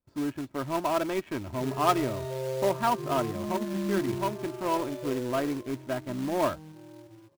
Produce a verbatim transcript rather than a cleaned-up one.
Solutions for home automation, home audio, whole house audio, home security, home control, including lighting, H V A C, and more.